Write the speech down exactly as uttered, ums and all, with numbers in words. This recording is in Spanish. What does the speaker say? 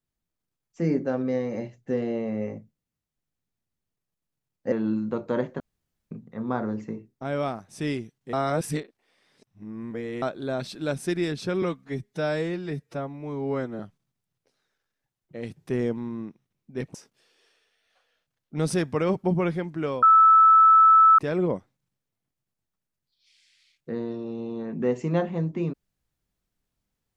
Sí, también este, el Doctor Strange en Marvel, sí. Ahí va, sí. Ah, sí. Mm, eh, La, la- la serie de Sherlock que está él está muy buena. Este, mm, después, no sé, por vos, vos, por ejemplo, ¿te algo? Eh, de cine argentino.